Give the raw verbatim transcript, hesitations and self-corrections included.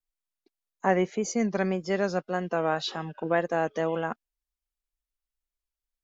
Edifici entre mitgeres de planta baixa, amb coberta de teula.